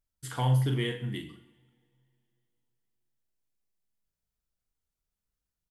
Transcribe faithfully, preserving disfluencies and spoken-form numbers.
Bundeskanzler werden will.